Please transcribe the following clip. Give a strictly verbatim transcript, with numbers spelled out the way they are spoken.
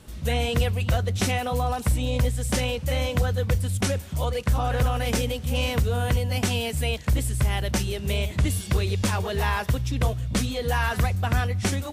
Bang, every other channel, all I'm seeing is the same thing. Whether it's a script or they caught it on a hidden cam. Gun in the hand saying, this is how to be a man, this is where your power lies. But you don't realize right behind the trigger